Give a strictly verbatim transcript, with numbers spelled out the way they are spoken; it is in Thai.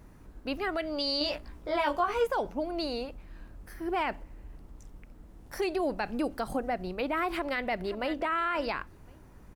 บีฟงานวันนี้แล้วก็ให้ส่งพรุ่งนี้คือแบบคืออยู่แบบอยู่กับคนแบบนี้ไม่ได้ทำงานแบบนี้ไม่ได้อ่ะ